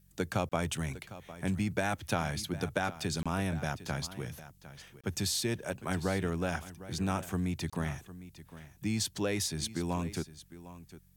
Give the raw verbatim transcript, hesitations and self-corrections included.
the cup I drink, and be baptized with the baptism I am baptized with. But to sit at my right or left is not for me to grant. These places belong to